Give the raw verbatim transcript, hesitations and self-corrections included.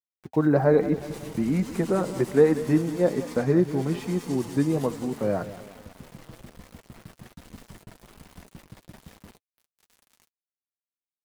في كل حاجة ايد بايد كده بتلاقي الدنيا اتسهلت ومشيت والدنيا مظبوطة يعني.